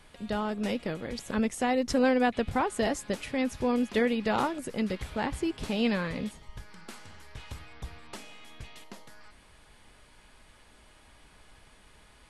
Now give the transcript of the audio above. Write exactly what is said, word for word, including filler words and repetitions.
dog makeovers. I'm excited to learn about the process that transforms dirty dogs into classy canines.